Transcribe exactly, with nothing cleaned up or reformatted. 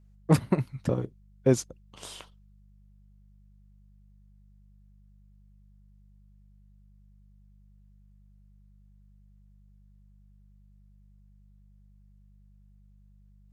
طيب اسأل.